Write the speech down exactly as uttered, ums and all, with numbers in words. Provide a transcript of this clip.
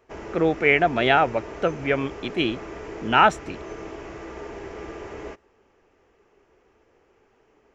रूपेण मया वक्तव्यम् इति नास्ति।